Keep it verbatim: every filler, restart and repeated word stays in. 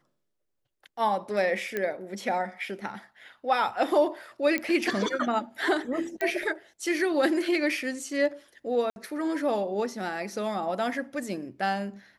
哦，对，是吴谦儿，是他。哇，然后我也可以承认吗？就是其实我那个时期，我初中的时候，我喜欢 X O 嘛，我当时不仅单